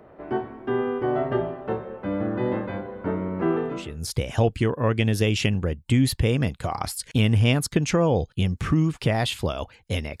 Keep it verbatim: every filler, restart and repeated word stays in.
To help your organization reduce payment costs, enhance control, improve cash flow, and